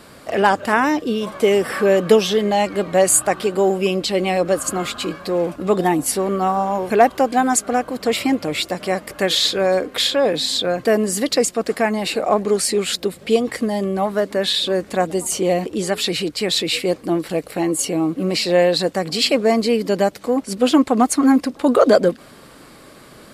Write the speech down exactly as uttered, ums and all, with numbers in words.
lata i tych dożynek bez takiego uwieńczenia i obecności tu w Bogdańcu. No, chleb to dla nas Polaków to świętość, tak jak też krzyż. Ten zwyczaj spotykania się obrósł już tu w piękne, nowe też tradycje i zawsze się cieszy świetną frekwencją. I myślę, że tak dzisiaj będzie i w dodatku z Bożą pomocą nam tu pogoda do